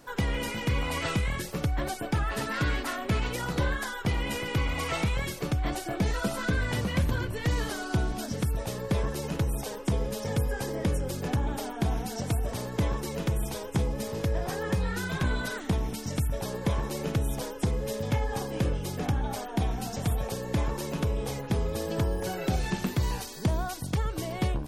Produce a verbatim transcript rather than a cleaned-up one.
Love's coming,